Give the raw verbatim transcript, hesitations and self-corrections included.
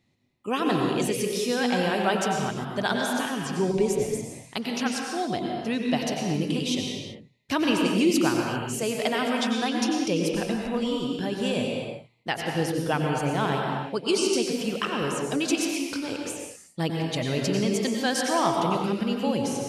Grammarly is a secure A I writing partner that understands your business and can transform it through better communication. Companies that use Grammarly save an average of nineteen days per employee per year. That's because with Grammarly's A I, what used to take a few hours only takes a few clicks, like generating an instant first draft in your company voice.